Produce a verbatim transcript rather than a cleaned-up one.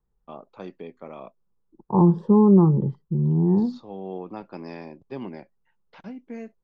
あ、台北から。あ、そうなんですね。そう、なんかね、でもね、台北